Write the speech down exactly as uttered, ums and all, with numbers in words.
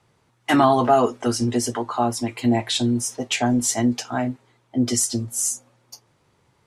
am all about those invisible cosmic connections that transcend time and distance.